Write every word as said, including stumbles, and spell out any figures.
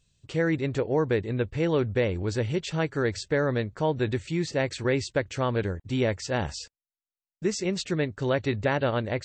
carried into orbit in the payload bay was a hitchhiker experiment called the Diffuse X-ray Spectrometer (D X S). This instrument collected data on X